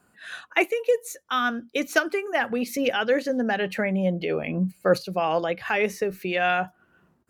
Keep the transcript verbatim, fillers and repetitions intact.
I think it's um, it's something that we see others in the Mediterranean doing. First of all, like Hagia Sophia,